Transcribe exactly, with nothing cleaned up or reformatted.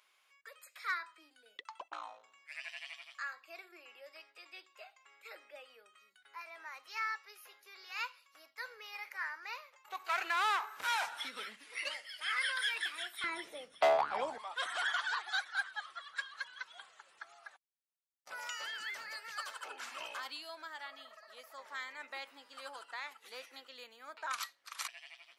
कुछ खा पी ले। आखिर वीडियो देखते देखते थक गई होगी। अरे माँ जी आप इसे क्यों ले आए? ये तो मेरा काम है। तो करना। काम हो गए ढाई साल से। अरे ओ महारानी, ये सोफा है ना बैठने के लिए होता है, लेटने के लिए नहीं होता।